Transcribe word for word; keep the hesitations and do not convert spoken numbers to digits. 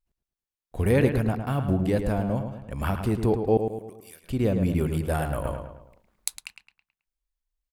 Kũrerĩkana ambunge atano nĩ mahakĩtwo o kĩrĩa milioni ithano.